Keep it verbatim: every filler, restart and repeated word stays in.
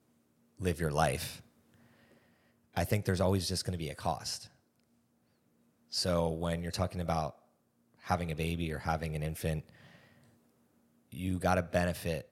live your life, I think there's always just going to be a cost. So when you're talking about having a baby or having an infant, you got to benefit